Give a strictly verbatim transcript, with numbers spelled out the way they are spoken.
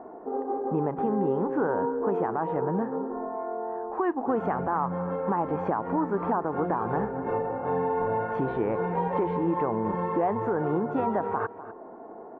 你们听名字会想到什么呢？会不会想到迈着小步子跳的舞蹈呢？其实这是一种源自民间的法